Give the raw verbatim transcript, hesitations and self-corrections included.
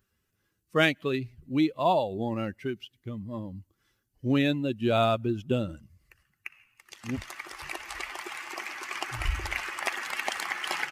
Frankly, we all want our troops to come home when the job is done.